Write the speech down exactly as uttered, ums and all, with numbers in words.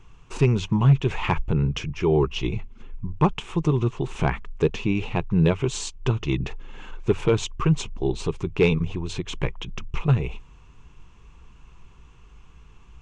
Things might have happened to Georgie, but for the little fact that he had never studied the first principles of the game he was expected to play.